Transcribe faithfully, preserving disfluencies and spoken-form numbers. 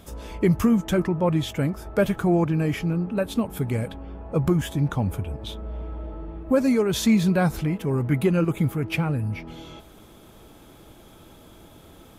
Improved total body strength, better coordination, and let's not forget, a boost in confidence. Whether you're a seasoned athlete or a beginner looking for a challenge,